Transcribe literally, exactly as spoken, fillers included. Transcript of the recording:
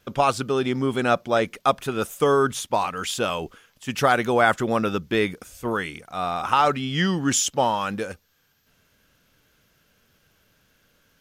the possibility of moving up like up to the third spot or so to try to go after one of the big three. Uh, how do you respond